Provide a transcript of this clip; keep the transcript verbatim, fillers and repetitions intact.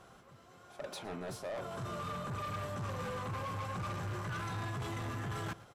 If I turn this up.